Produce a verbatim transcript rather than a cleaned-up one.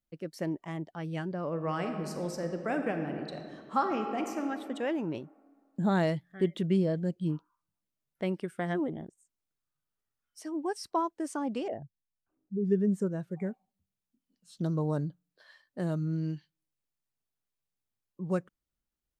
Gibson and Ayanda Orai, who's also the program manager. Hi, thanks so much for joining me. Hi, Hi. Good to be here. Thank you. Thank you for having us. So what sparked this idea? We live in South Africa. It's number one. Um, what